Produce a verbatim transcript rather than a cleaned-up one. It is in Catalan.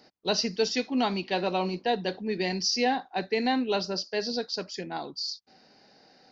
La situació econòmica de la unitat de convivència atenen les despeses excepcionals.